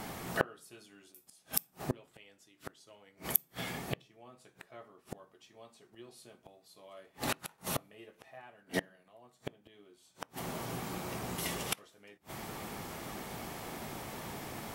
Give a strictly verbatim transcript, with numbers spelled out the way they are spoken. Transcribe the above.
pair of scissors that's real fancy for sewing, and she wants a cover for it, but she wants it real simple, so I, I made a pattern here, and all it's going to do is, of course I made